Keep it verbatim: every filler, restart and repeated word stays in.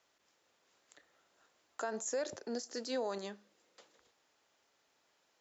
концерт на стадионе